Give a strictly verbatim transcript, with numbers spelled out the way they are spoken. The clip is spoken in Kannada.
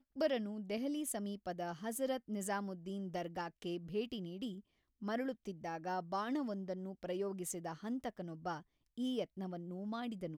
ಅಕ್ಬರನು ದೆಹಲಿ ಸಮೀಪದ ಹಜ಼ರತ್ ನಿಜಾಮುದ್ದೀನ್ ದರ್ಗಾಕ್ಕೆ ಭೇಟಿ ನೀಡಿ ಮರಳುತ್ತಿದ್ದಾಗ ಬಾಣವೊಂದನ್ನು ಪ್ರಯೋಗಿಸಿದ ಹಂತಕನೊಬ್ಬ ಈ ಯತ್ನವನ್ನು ಮಾಡಿದನು.